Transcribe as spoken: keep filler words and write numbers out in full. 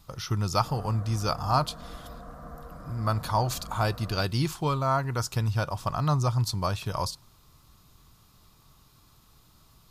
schöne Sache. Und diese Art, man kauft halt die drei D-Vorlage, das kenne ich halt auch von anderen Sachen, zum Beispiel aus